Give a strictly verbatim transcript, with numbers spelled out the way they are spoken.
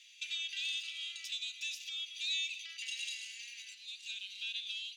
Tell her this from me. Oh, I got a mighty long